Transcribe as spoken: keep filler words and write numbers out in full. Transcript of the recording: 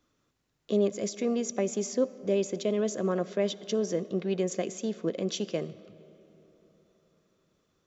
In its extremely spicy soup, there is a generous amount of fresh chosen ingredients like seafood and chicken.